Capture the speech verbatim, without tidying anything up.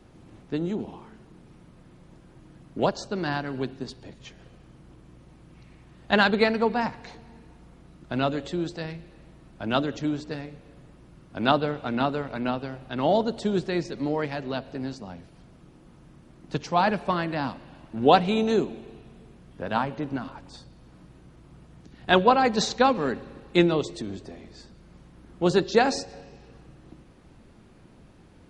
than you are. What's the matter with this picture? And I began to go back. Another Tuesday, another Tuesday, another, another, another, and all the Tuesdays that Maury had left in his life to try to find out what he knew that I did not. And what I discovered in those Tuesdays was that just